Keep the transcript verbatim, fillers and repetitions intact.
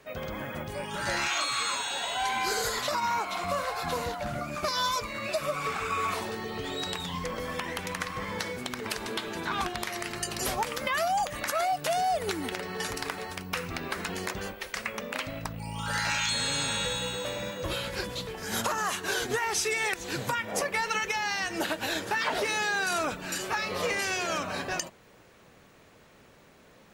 She is back together again. Thank you. Thank you.